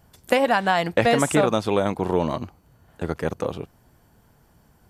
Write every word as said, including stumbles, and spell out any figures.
Tehdään näin. Ehkä Pesso. Mä kirjoitan sulle jonkun runon, joka kertoo sun